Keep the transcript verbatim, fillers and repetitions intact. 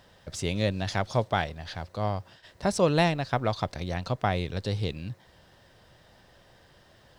เสียเงินนะครับเข้าไปนะครับก็ถ้าโซนแรกนะครับเราขับจักรยานเข้าไปเราจะเห็น